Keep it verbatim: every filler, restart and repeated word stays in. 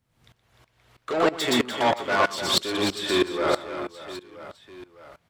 going to talk about some students who uh,